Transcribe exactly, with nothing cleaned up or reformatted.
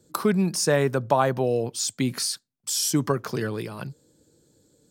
couldn't say the Bible speaks super clearly on.